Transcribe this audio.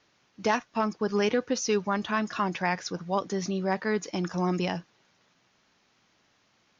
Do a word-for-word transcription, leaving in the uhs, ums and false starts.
Daft Punk would later pursue one-time contracts with Walt Disney Records and Columbia.